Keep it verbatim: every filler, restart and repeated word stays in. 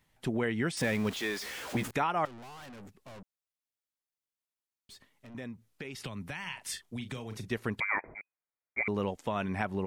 to where you're saying, which is we've got our line of, of and then based on that, we go into different a little fun and have a little